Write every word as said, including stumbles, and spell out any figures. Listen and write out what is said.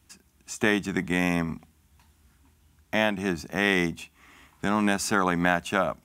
stage of the game and his age, they don't necessarily match up.